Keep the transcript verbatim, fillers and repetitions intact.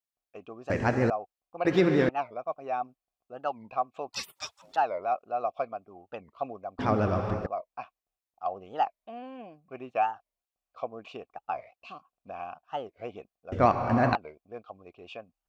ไอ้ตัววิสัยทัศน์ที่เราก็ไม่ได้คิดคนเดียวนะแล้วก็พยายามระดมทำโฟกัสใช่เลยแล้วแล้วเราค่อยมาดูเป็นข้อมูลนำเข้าแล้วเราก็อ่ะเอาอย่างนี้แหละเพื่อที่จะคอมมูนิเคตกันไปนะฮะให้ให้เห็นแล้วก็อันนั้นหรือเรื่องคอมมูนิเคชัน